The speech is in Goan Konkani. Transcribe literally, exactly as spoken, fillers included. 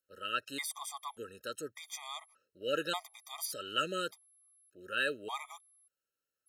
राकेश कसो तो गणिताचो टीचर वर्गांत भितर सरला मात पुराय वर्ग